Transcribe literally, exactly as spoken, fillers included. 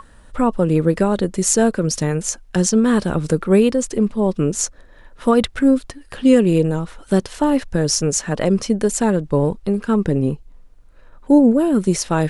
properly regarded this circumstance as a matter of the greatest importance, for it proved clearly enough that five persons had emptied the salad bowl in company. Who were these five